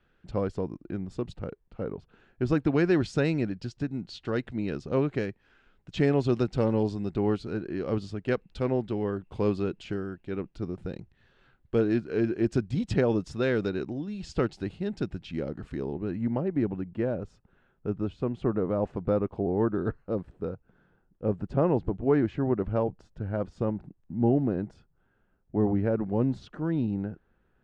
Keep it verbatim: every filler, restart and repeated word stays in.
until I saw the, in the subtitles. It was like the way they were saying it, it just didn't strike me as, oh, okay, the channels are the tunnels and the doors. It, it, I was just like, yep, tunnel, door, close it, sure, get up to the thing. But it, it, it's a detail that's there that at least starts to hint at the geography a little bit. You might be able to guess that there's some sort of alphabetical order of the of the tunnels. But boy, it sure would have helped to have some moment where we had one screen